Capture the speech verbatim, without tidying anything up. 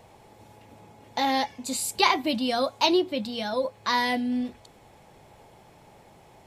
Uh, just get a video, any video, um,